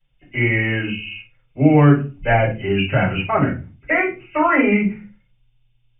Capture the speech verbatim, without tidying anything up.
is Ward. That is Travis Hunter. Pick three